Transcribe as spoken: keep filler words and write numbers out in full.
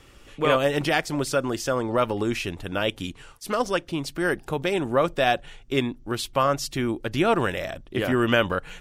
Well, you know, and, and Jackson was suddenly selling Revolution to Nike. Smells Like Teen Spirit, Cobain wrote that in response to a deodorant ad, if yeah. you remember.